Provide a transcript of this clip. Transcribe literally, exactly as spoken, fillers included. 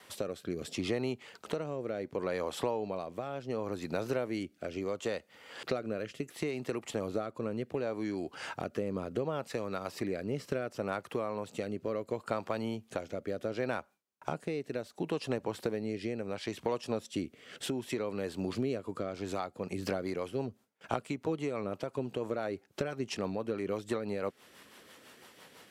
starostlivosti ženy, ktorá ho vraj podľa jeho slov mala vážne ohroziť na zdraví a živote. Tlak na reštrikcie interrupčného zákona nepoľavujú a téma domáceho násilia nestráca na aktuálnosti ani po rokoch kampaní Každá piata žena. Aké je teda skutočné postavenie žien v našej spoločnosti? Sú si rovné s mužmi, ako káže zákon i zdravý rozum? Aký podiel na takomto vraj tradičnom modeli rozdelenia